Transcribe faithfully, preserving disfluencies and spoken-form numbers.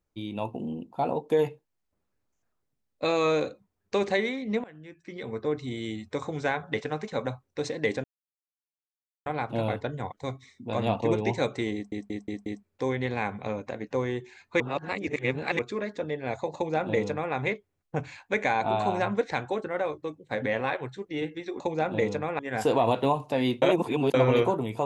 thì nó cũng khá là ok. Ờ, tôi thấy nếu mà như kinh nghiệm của tôi thì tôi không dám để cho nó tích hợp đâu, tôi sẽ để cho nó làm các bài Ờ, toán nhỏ thôi. Đoạn Còn nhỏ cái thôi bước đúng tích không? hợp thì thì, thì, thì, thì tôi nên làm, ở tại vì tôi hơi hăng hãi như thế anh một chút đấy, cho nên là không không dám để cho Ờ. nó làm hết. Với cả cũng không dám À. vứt thẳng code cho nó đâu, tôi cũng phải bẻ lái một chút đi ấy. Ví dụ không dám để cho Ờ. nó làm như là Sợ bảo mật đúng không, tại vì nó có khi mới vào có lấy ờ, code của mình không.